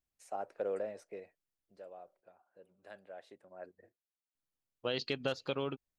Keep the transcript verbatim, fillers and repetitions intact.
सात करोड़ है इसके जवाब का धनराशि तुम्हारे लिए। भाई इसके दस करोड़